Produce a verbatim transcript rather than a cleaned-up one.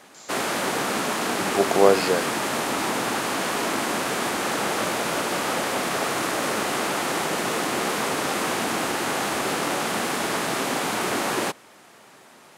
Буква Ж.